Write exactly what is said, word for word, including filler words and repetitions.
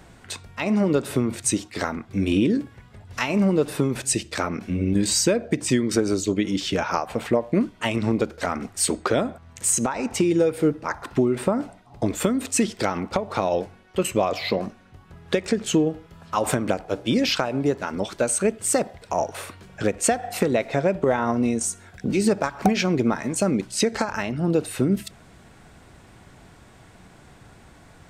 hundertfünfzig Gramm Mehl, hundertfünfzig Gramm Nüsse bzw. so wie ich hier Haferflocken, hundert Gramm Zucker, zwei Teelöffel Backpulver und fünfzig Gramm Kakao. Das war's schon. Deckel zu. Auf ein Blatt Papier schreiben wir dann noch das Rezept auf. Rezept für leckere Brownies. Diese Backmischung gemeinsam mit ca. hundertfünfzig